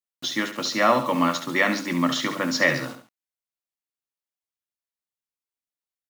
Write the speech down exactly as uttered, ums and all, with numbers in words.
Educació especial com a estudiants d'immersió francesa.